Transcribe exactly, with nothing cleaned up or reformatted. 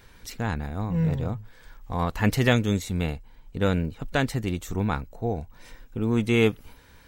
지가 않아요. 음. 오히려 어, 단체장 중심의 이런 협단체들이 주로 많고 그리고 이제